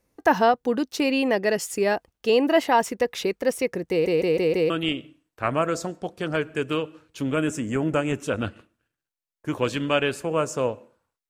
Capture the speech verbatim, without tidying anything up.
अतः पुडुच्चेरी नगरस्य केन्द्रशासितक्षेत्रस्य कृते 다마를 성폭행할 때도 중간에서 이용당했잖아. 그 거짓말에 속아서